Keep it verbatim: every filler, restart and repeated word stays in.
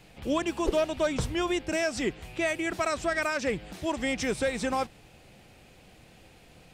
O único dono dois mil e treze quer ir para a sua garagem por vinte e seis mil e novecentos.